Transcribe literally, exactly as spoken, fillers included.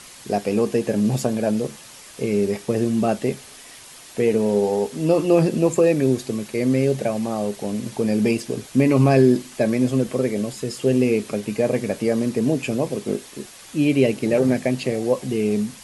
la pelota y terminó sangrando eh, después de un bate. Pero no, no, no fue de mi gusto, me quedé medio traumado con, con el béisbol. Menos mal, también es un deporte que no se suele practicar recreativamente mucho, ¿no? Porque ir y alquilar una cancha de, de